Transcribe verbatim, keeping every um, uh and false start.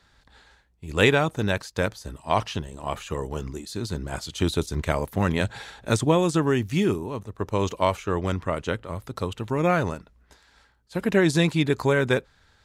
He laid out the next steps in auctioning offshore wind leases in Massachusetts and California, as well as a review of the proposed offshore wind project off the coast of Rhode Island. Secretary Zinke declared that